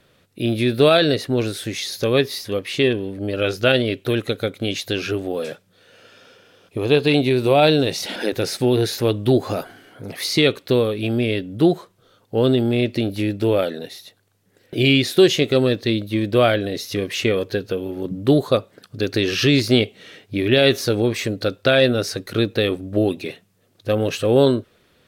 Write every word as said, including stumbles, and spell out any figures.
Индивидуальность может существовать вообще в мироздании только как нечто живое. И вот эта индивидуальность – это свойство духа. Все, кто имеет дух, он имеет индивидуальность. И источником этой индивидуальности, вообще вот этого вот духа, вот этой жизни является, в общем-то, тайна, сокрытая в Боге. Потому что Он